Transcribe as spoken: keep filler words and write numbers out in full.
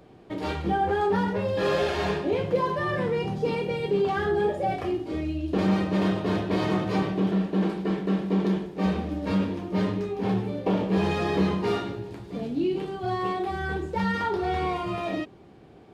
No, no, not me. If you're gonna ricochet, baby, I'm gonna set you free. When you announce our wedding,